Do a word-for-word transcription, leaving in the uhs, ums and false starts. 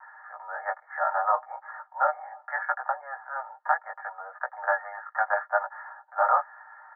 z jakichś analogii. No i pierwsze pytanie jest takie, czy w takim razie jest Kazachstan dla Rosji